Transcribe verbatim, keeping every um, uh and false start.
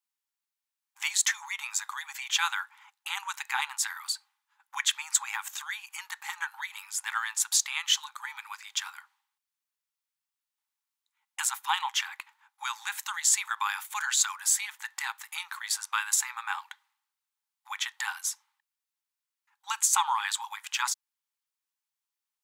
These two readings agree with each other and with the guidance arrows, which means we have three independent readings that are in substantial agreement with each other. As a final check, we'll lift the receiver by a foot or so to see if the depth increases by the same amount, which it does. Let's summarize what we've just